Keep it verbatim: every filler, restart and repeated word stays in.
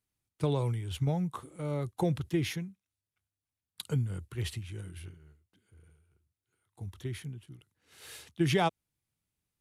Thelonious Monk uh, Competition. Een uh, prestigieuze uh, competition natuurlijk. Dus ja,